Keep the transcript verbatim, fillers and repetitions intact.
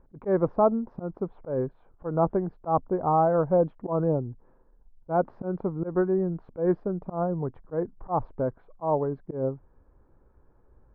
It gave a sudden sense of space, for nothing stopped the eye or hedged one in, that sense of liberty in space and time which great prospects always give.